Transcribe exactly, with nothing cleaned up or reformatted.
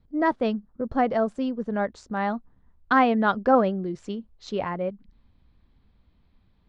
"Nothing," replied Elsie, with an arch smile. "I am not going, Lucy," she added.